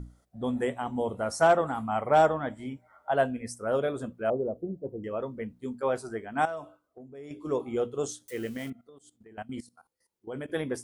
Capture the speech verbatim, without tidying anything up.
donde amordazaron, amarraron allí al administrador y a los empleados de la finca, se llevaron veintiún cabezas de ganado, un vehículo y otros elementos de la misma. Igualmente la investigación